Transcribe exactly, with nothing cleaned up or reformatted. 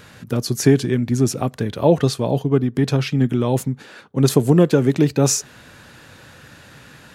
Dazu zählte eben dieses Update auch. Das war auch über die Beta-Schiene gelaufen. Und es verwundert ja wirklich, dass